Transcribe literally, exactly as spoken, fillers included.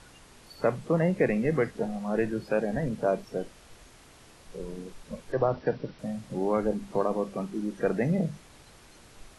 सब तो नहीं करेंगे, बट हमारे जो सर है ना इंचार्ज सर, तो उनसे बात कर सकते हैं, वो अगर थोड़ा बहुत कंट्रीब्यूट कर देंगे